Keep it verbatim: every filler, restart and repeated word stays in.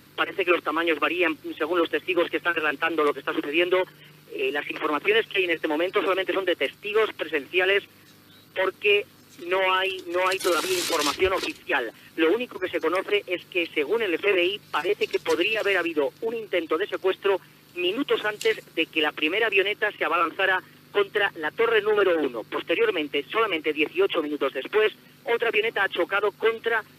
Parece que los tamaños varían según los testigos que están relatando lo que está sucediendo. Eh, las informaciones que hay en este momento solamente son de testigos presenciales porque no hay, no hay todavía información oficial. Lo único que se conoce es que, según el F B I, parece que podría haber habido un intento de secuestro minutos antes de que la primera avioneta se abalanzara contra la torre número uno. Posteriormente, solamente dieciocho minutos después, otra avioneta ha chocado contra